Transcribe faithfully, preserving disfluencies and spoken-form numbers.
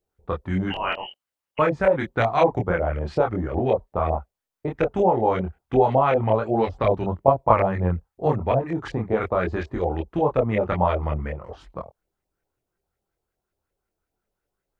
tyynä. Vain säilyttää alkuperäinen sävy ja luottaa, että tuolloin tuo maailmalle ulostautunut papparainen on vain yksinkertaisesti ollut tuota mieltä maailman menosta.